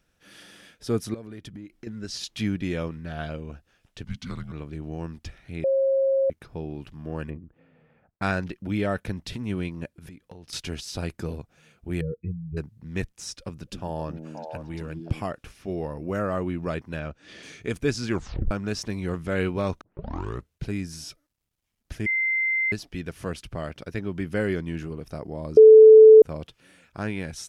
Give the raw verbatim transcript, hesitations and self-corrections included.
So it's lovely to be in the studio now, to be telling a lovely warm, t- cold morning. And we are continuing the Ulster cycle. We are in the midst of the Táin, and we are in part four. Where are we right now? If this is your first time listening, you're very welcome. Please, please, this be the first part. I think it would be very unusual if that was. Thought, ah yes,